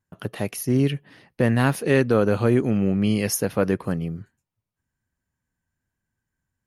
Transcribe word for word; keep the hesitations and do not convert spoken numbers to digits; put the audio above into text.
تکثیر به نفع داده‌های عمومی استفاده کنیم.